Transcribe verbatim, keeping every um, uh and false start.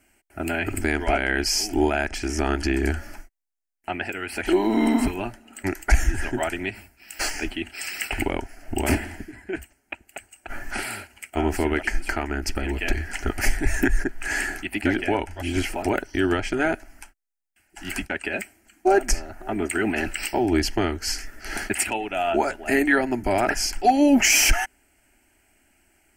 I know. Vampires right. latches onto you. I'm a heterosexual fella. He's not riding me. Thank you. Whoa. What? Homophobic um, so comments by Whoopty. No. You think I care? Whoa. You just, what? You're rushing that? You think I care? What? I'm a, I'm a real man. Holy smokes. It's called, uh... What? And you're on the boss? Oh, shit!